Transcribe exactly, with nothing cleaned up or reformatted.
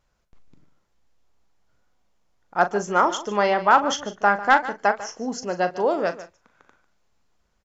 а ты знал что моя бабушка так как так вкусно готовят